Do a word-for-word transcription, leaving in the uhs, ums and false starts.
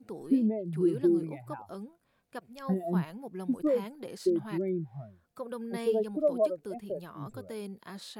tuổi, chủ yếu là người Úc gốc Ấn, gặp nhau khoảng một lần mỗi tháng để sinh hoạt. Cộng đồng này do một tổ chức từ thiện nhỏ có tên Asha